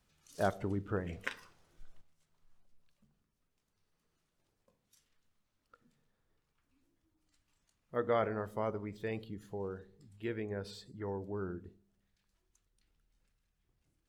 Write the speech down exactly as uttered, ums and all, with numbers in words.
after we pray. Our God and our Father, we thank you for giving us your word.